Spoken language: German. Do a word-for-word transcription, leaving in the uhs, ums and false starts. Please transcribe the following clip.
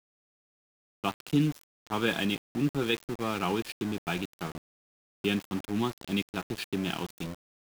Watkins habe eine unverwechselbar raue Stimme beigetragen, während von Thomas eine glatte Stimme ausging.